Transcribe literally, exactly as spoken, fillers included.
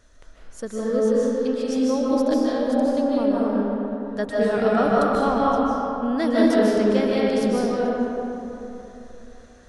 said Louis in his most accustomed manner, that we are about to part, never to meet again in this world.